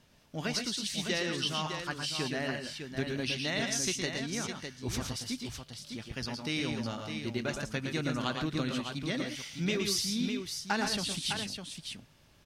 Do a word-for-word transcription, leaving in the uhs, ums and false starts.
On reste aussi fidèle au genre traditionnel de l'imaginaire, c'est-à-dire au fantastique, qui est représenté, on a des débats cet après-midi, on en aura d'autres dans les jours qui viennent, mais aussi à la science-fiction.